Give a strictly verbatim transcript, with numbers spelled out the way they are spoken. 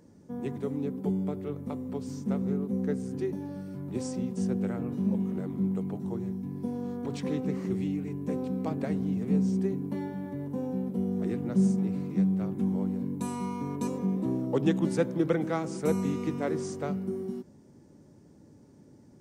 Někdo mě popadl a postavil ke zdi, měsíc se dral oknem do pokoje. Počkejte chvíli, teď padají hvězdy a jedna z nich je ta moje. Od někud ze tmy brnká slepý kytarista,